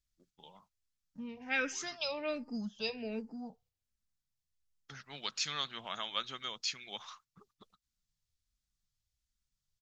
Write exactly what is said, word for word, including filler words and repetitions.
不错。嗯，还有我是生牛肉骨髓蘑菇。为什么我听上去好像完全没有听过？